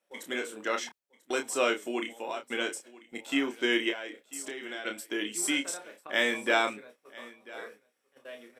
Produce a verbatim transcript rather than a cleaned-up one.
six minutes from Josh Bledsoe, forty-five minutes, Nikhil thirty-eight, Steven Adams thirty-six, and um, and um,